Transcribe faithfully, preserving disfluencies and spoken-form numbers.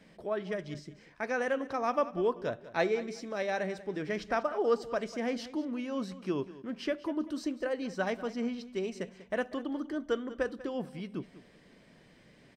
Cole já disse. A galera não calava a boca. Aí a M C Maiara respondeu, já estava osso, parecia High School Musical. Não tinha como tu centralizar e fazer resistência. Era todo mundo cantando no pé do teu ouvido.